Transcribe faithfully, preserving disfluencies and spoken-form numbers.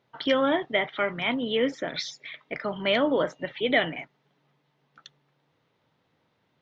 popular that for many users, Echomail was the FidoNet.